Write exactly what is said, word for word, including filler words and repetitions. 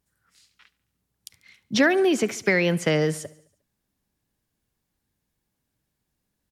During these experiences,